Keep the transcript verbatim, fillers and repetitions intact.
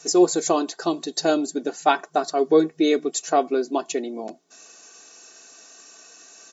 It's also trying to come to terms with the fact that I won't be able to travel as much anymore.